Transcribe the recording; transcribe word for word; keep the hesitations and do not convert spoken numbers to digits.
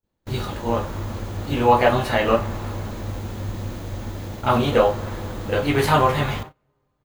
พี่ขอโทษพี่รู้ว่าแกต้องใช้รถเอางี้เดี๋ยวเดี๋ยวพี่ไปเช่ารถให้ไหม